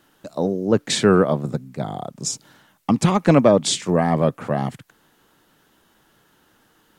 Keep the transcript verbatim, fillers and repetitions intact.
elixir of the gods. I'm talking about Strava Craft.